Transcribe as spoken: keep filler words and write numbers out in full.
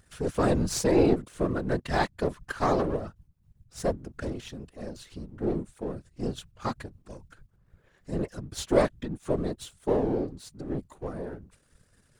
"If I'm saved from an attack of cholera," said the patient as he drew forth his pocketbook and abstracted from its folds the required